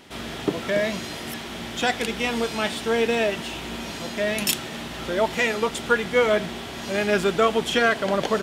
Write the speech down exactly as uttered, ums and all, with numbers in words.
Okay, check it again with my straight edge. Okay, say okay, it looks pretty good, and then as a double check, I want to put